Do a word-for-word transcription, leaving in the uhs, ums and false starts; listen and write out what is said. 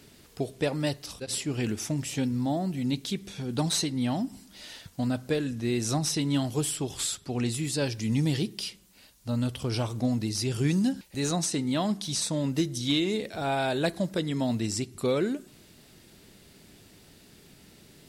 pour permettre d'assurer le fonctionnement d'une équipe d'enseignants qu'on appelle des enseignants ressources pour les usages du numérique, dans notre jargon des érunes, des enseignants qui sont dédiés à l'accompagnement des écoles